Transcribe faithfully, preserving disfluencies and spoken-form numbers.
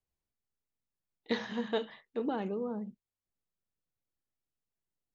Đúng rồi, đúng rồi.